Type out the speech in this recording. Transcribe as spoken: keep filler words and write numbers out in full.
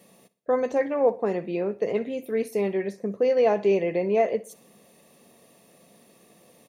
From a technical point of view, the M P three standard is completely outdated, and yet it's